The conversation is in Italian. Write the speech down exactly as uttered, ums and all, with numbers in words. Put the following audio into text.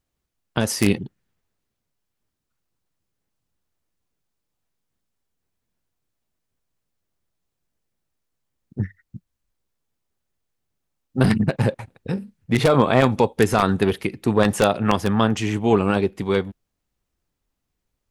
Eh sì, diciamo è un po' pesante perché tu pensa, no, se mangi cipolla non è che ti puoi